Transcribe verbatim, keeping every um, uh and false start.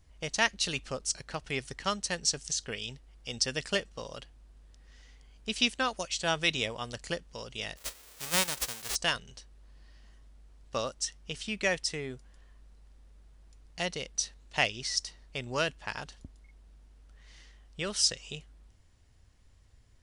It actually puts a copy of the contents of the screen into the clipboard. If you've not watched our video on the clipboard yet, you may not understand. But if you go to Edit Paste in WordPad, you'll see